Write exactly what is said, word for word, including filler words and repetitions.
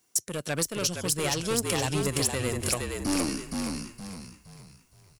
pero a través de los ojos de alguien que la vive desde dentro.